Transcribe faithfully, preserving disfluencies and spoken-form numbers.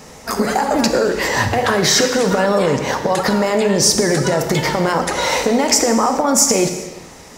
Grabbed her, and I shook her violently while commanding the spirit of death to come out. The next day, I'm up on stage.